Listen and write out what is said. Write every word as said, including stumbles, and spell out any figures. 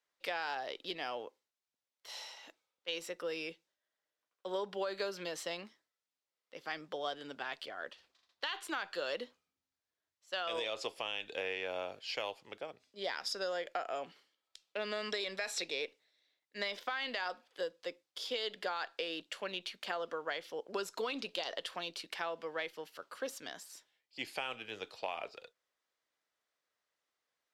uh, you know, basically a little boy goes missing. They find blood in the backyard. That's not good. So and they also find a uh, shell from a gun. Yeah, so they're like, uh-oh. And then they investigate, and they find out that the kid got a twenty-two caliber rifle, was going to get a twenty-two caliber rifle for Christmas. He found it in the closet.